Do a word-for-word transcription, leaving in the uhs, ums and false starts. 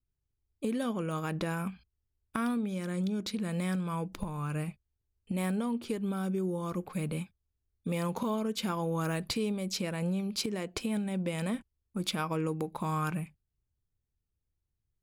I lok loka dar an myero anyutti lanen ma opore nen dong kit ma abiworo kwede min koro cako wot atir me cito anyim ci latine bene ocako lubo kore.